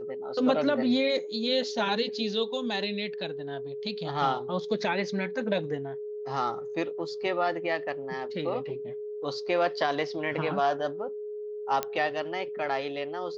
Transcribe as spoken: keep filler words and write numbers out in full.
देना। तो मतलब ये ये सारी चीजों को मैरिनेट कर देना अभी, ठीक है। हाँ, और उसको चालीस मिनट तक रख देना। हाँ, फिर उसके बाद क्या करना है आपको? ठीक है, ठीक है। उसके बाद चालीस मिनट हाँ। के बाद अब आप क्या करना है, एक कढ़ाई लेना, उस